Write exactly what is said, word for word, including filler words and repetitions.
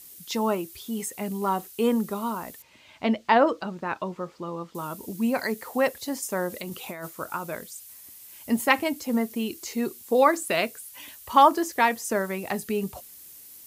joy, peace, and love in God. And out of that overflow of love, we are equipped to serve and care for others. In Second Timothy two, four, six, Paul describes serving as being